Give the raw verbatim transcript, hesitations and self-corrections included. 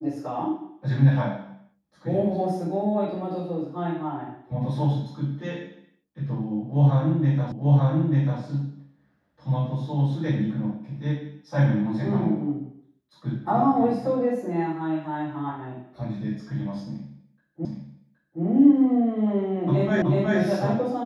ですか？自分で、はい、作りました。おお、すごい、トマトソース、はいはい。トマトソース作って、えっと、ご飯、レタご飯、レタス、トマトソースで肉乗っけて、最後に温泉うん卵うん。作ってっああ、美味しそうていうですね。はいはいはい。感じで作りますね。うーん。えっと、オムライえっと、じゃあ、スは、タイコさん